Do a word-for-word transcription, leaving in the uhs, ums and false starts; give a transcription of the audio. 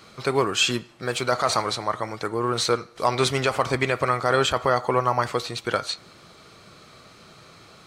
multe goluri și meciul de acasă am vrut să marcăm multe goluri, însă am dus mingea foarte bine până în careu și apoi acolo n-am mai fost inspirați.